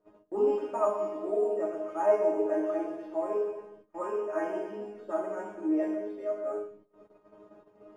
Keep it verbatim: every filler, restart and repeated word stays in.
Unmittelbar auf die Drohung der Vertreibung durch ein fremdes Volk folgt eine in diesem Zusammenhang bemerkenswerter